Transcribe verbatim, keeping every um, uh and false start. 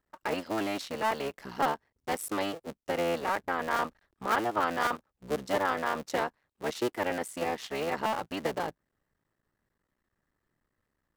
ऐहोले शिलालेखः तस्मै उत्तरे लाटानां मालवानां गुर्जराणां च वशीकरणस्य श्रेयः अपि ददाति।